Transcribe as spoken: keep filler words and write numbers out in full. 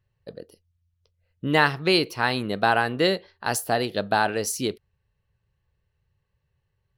بده. نحوه تعیین برنده از طریق بررسی